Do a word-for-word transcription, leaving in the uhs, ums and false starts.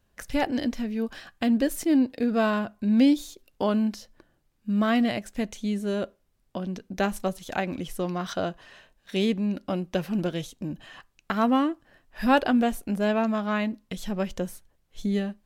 Experteninterview ein bisschen über mich und meine Expertise und das, was ich eigentlich so mache, reden und davon berichten. Aber hört am besten selber mal rein. Ich habe euch das hier